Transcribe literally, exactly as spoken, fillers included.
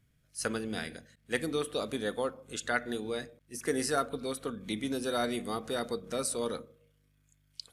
समझ में आएगा। लेकिन दोस्तों अभी रिकॉर्ड स्टार्ट नहीं हुआ है। इसके नीचे आपको दोस्तों डीबी नज़र आ रही, वहाँ पे आपको दस और